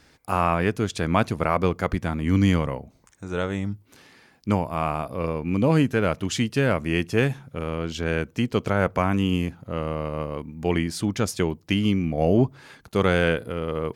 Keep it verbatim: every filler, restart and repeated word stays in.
A je tu ešte aj Maťo Vrábel, kapitán juniorov. Zdravím. No a e, mnohí teda tušíte a viete, e, že títo traja páni e, boli súčasťou tímov, ktoré e,